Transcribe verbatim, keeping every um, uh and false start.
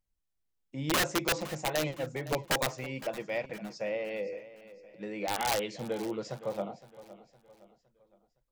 Y así cosas que salen en el beatbox poco así, Katy Perry, no sé, le diga, ah, es un derulo, esas cosas, ¿no?